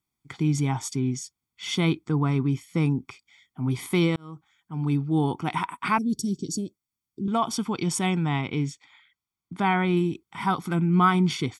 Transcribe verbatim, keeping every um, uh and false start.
Ecclesiastes shape the way we think and we feel and we walk? Like, how, how do we take it? So lots of what you're saying there is very helpful and mind shifting.